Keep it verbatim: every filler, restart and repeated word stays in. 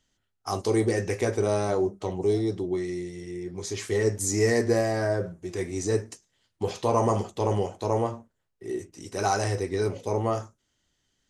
عن طريق بقى الدكاترة والتمريض ومستشفيات زيادة بتجهيزات محترمة محترمة محترمة، يتقال عليها تجهيزات محترمة.